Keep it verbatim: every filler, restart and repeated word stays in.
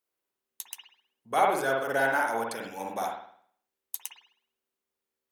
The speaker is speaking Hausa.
Babu zafin rana a watan Nuwamba.